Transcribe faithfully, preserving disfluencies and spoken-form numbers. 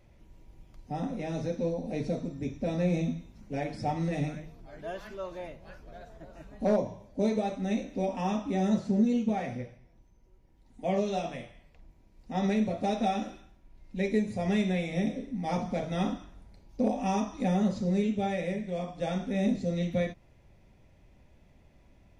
हाँ, यहाँ से तो ऐसा कुछ दिखता नहीं है, लाइट सामने है। दस लोग हैं। ओ, कोई बात नहीं। तो आप यहाँ सुनील भाई है बड़ौदा में। हाँ, मैं बताता लेकिन समय नहीं है, माफ करना। तो आप यहाँ सुनील भाई है जो आप जानते हैं, सुनील भाई